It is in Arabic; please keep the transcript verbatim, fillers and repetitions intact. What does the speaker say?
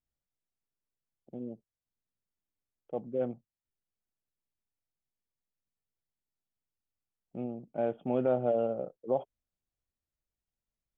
مم. طب جامد. مم. آه، اسمه ايه ده؟ آه، رحت.